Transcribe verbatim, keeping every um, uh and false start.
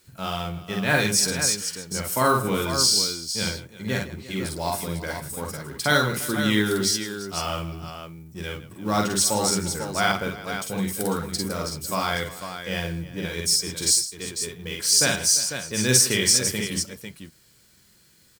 Um, in that instance, you know, Favre was, you know, again, he was waffling back and forth on retirement for years. Um, you know, Rodgers falls into their lap at, at twenty-four in two thousand five, and you know, it's it just it, it makes sense. In this case, I think you.